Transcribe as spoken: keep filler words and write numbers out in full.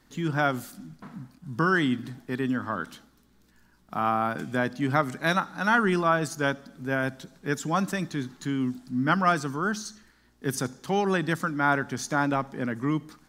You have buried it in your heart. Uh, that you have, and, and I realize that, that it's one thing to, to memorize a verse. It's a totally different matter to stand up in a group